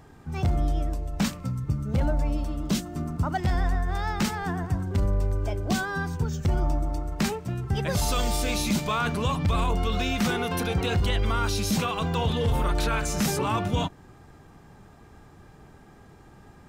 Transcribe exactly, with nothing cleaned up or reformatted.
Thank you, memory of a love that once was true. It was and some say she's bad luck, but I'll believe in her till the day I get mad. She's scattered all over her cracks and slab what?